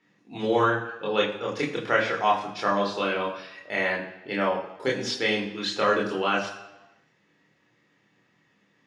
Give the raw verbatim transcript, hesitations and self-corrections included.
more like they'll take the pressure off of Charles Leo and you know Quinton Spain, who started the last